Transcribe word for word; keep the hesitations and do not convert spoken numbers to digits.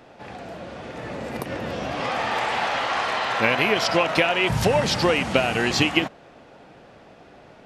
And he has struck out a four straight batters. He gets